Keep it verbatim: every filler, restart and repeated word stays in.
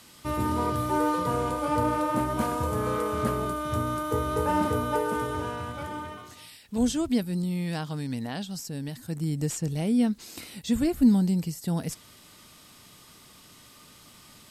Bonjour, bienvenue à Remue Ménage en ce mercredi de soleil. Je voulais vous demander une question. Est-ce